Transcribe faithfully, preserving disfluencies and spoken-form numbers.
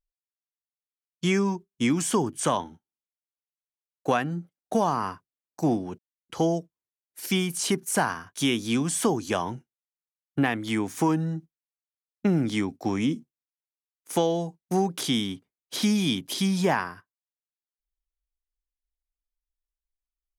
有有所狀，颛掛鼓箫，非七雜皆有所養。男有分，女有歸，夫武器，戲以體也。